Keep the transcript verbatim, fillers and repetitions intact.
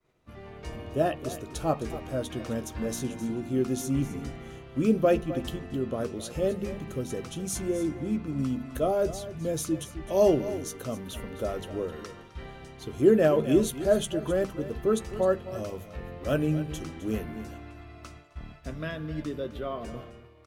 That is the topic of Pastor Grant's message we will hear this evening. We invite you to keep your Bibles handy because at G C A we believe God's message always comes from God's Word. So here now is Pastor Grant with the first part of Running to Win. A man needed a job.